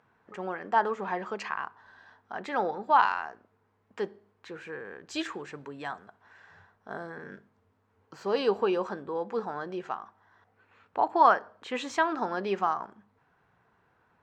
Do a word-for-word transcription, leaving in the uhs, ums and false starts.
中国人大多数还是喝茶，啊，这种文化的就是基础是不一样的，嗯，所以会有很多不同的地方，包括其实相同的地方，